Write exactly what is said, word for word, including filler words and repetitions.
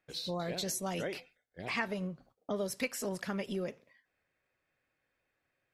before, yeah, just like yeah. having all those pixels come at you at